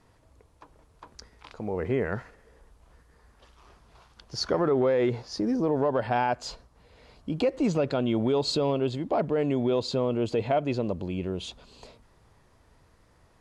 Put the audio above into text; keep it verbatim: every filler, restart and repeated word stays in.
come over here, discovered a way. See these little rubber hats? You get these like on your wheel cylinders. If you buy brand new wheel cylinders, they have these on the bleeders.